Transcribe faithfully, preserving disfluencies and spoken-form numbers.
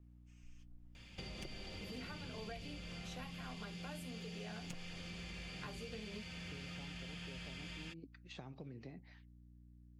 If you haven't already, check out my buzzing video. आज ही बनी। शाम को मिलते हैं।